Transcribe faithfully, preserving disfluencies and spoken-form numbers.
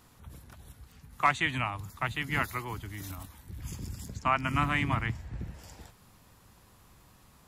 काशिफ जनाब, काशिफ की हट लग हो चुकी जनाब। उस्ताद नन्ना सा ही मारे